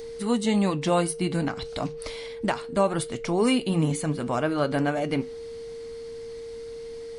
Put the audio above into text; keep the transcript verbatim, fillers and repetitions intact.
izvođenju Joyce DiDonato. Da, dobro ste čuli i nisam zaboravila da navedem